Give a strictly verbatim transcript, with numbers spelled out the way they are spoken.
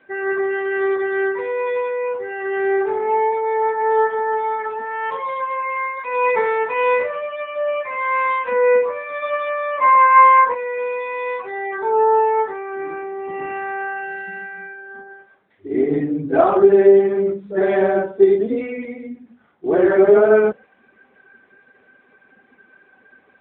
In Dublin, fair city, where